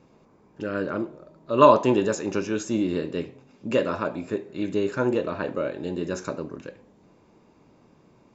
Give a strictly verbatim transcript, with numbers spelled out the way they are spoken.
ya I'm a lot of thing they just introduce it that they get the hype, if they can't get the hype right then they just cut the project.